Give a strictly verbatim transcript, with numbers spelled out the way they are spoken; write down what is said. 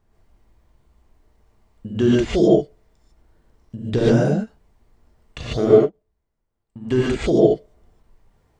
de trop, de trop, de trop.